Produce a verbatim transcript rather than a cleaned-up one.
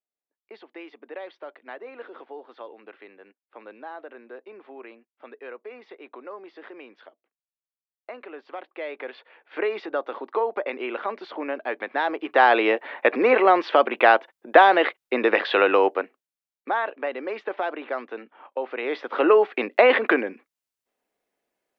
is of deze bedrijfstak nadelige gevolgen zal ondervinden van de naderende invoering van de Europese Economische Gemeenschap. Enkele zwartkijkers vrezen dat de goedkope en elegante schoenen uit met name Italië het Nederlands fabrikaat danig in de weg zullen lopen. Maar bij de meeste fabrikanten overheerst het geloof in eigen kunnen.